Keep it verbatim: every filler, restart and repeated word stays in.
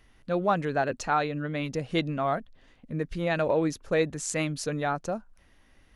No wonder that Italian remained a hidden art, and the piano always played the same sonata.